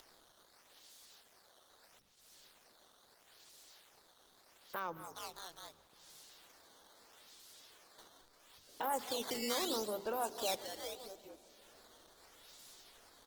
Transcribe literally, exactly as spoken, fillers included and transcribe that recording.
Ah, ah, sí, sí, no, nosotros aquí,